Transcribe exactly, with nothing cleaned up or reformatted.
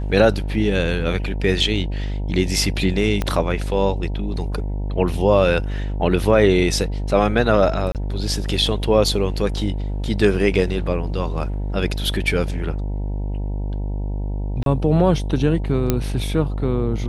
Mais là, depuis euh, avec le P S G, il, il est discipliné, il travaille fort et tout, donc on le voit, euh, on le voit et ça, ça m'amène à, à te poser cette question. Toi, selon toi, qui qui devrait gagner le Ballon d'Or euh, avec tout ce que tu as vu là? Ben, pour moi, je te dirais que c'est sûr que je